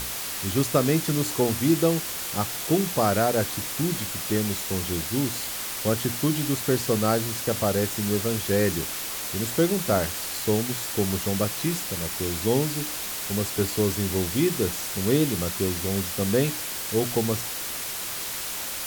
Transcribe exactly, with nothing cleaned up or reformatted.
E justamente nos convidam a comparar a atitude que temos com Jesus com a atitude dos personagens que aparecem no Evangelho e nos perguntar se somos como João Batista, Mateus onze, como as pessoas envolvidas com ele, Mateus onze também, ou como as